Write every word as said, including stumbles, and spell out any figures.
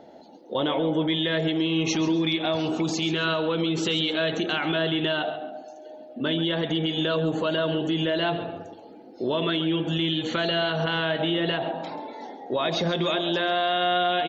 ونعوذ بالله من شرور أنفسنا ومن سيئات أعمالنا من يهده الله فلا مضل له ومن يضلل فلا هادي له وأشهد أن لا